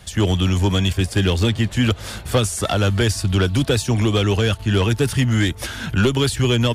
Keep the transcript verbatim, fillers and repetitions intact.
ont de nouveau manifesté leurs inquiétudes face à la baisse de la dotation globale horaire qui leur est attribuée. Le Bressurénard